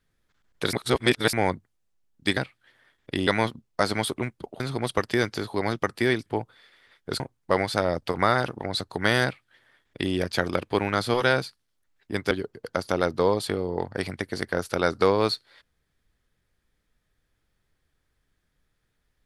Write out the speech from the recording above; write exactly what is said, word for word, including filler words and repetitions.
Tres, tres como digar. Y digamos, hacemos un, jugamos partido, entonces jugamos el partido y el po- eso, vamos a tomar, vamos a comer y a charlar por unas horas. Y entonces yo- hasta las doce o hay gente que se queda hasta las dos.